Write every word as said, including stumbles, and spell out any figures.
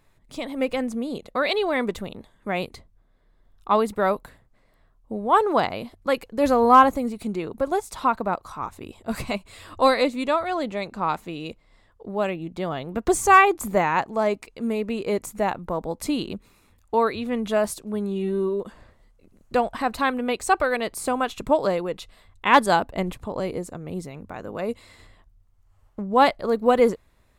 can't make ends meet, or anywhere in between, right? Always broke. One way, like there's a lot of things you can do, but let's talk about coffee, okay? Or if you don't really drink coffee, what are you doing? But besides that, like maybe it's that bubble tea, or even just when you don't have time to make supper and it's so much Chipotle, which adds up, and Chipotle is amazing, by the way. What, like, what is it?